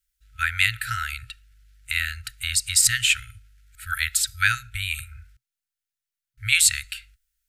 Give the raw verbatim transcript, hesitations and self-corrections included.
by mankind and is essential for its well-being. Music